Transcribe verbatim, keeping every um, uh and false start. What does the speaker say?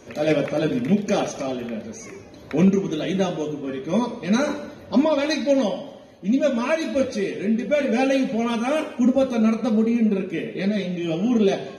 தலைவர் தளபதி மு க ஸ்டாலின் அரசு ஒன்று முதல் ஐந்தாம் வகுப்பு வரைக்கும். ஏன்னா அம்மா வேலைக்கு போனோம், இனிமே மாறி போச்சு. ரெண்டு பேர் வேலைக்கு போனாதான் குடும்பத்தை நடத்த முடியும் இருக்கு. ஏன்னா எங்க ஊர்ல